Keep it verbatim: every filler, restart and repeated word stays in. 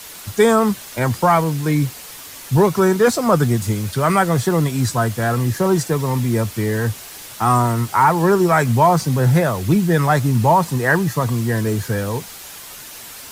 them and probably Brooklyn. There's some other good teams too. I'm not gonna shit on the East like that. I mean, Philly's still gonna be up there. Um, I really like Boston, but hell, we've been liking Boston every fucking year and they failed.